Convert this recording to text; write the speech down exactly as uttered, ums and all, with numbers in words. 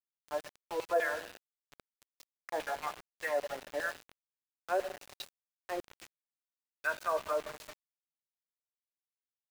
I told there, kind of hot there right there. But that's all, folks.